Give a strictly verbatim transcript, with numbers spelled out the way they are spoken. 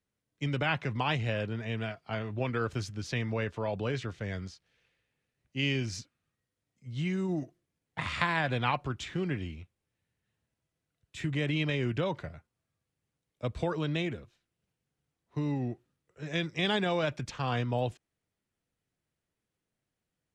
in the back of my head, and, and I wonder if this is the same way for all Blazer fans, is you had an opportunity to get Ime Udoka, a Portland native, who, and, and I know at the time all